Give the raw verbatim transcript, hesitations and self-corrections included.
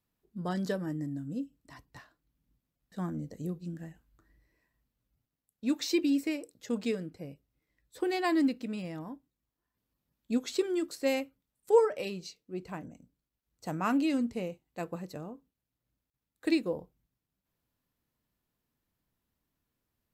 먼저 맞는 놈이 낫다. 죄송합니다. 욕인가요? 육십이 세 조기 은퇴. 손해라는 느낌이에요. 육십육 세 full age retirement. 자, 만기 은퇴라고 하죠. 그리고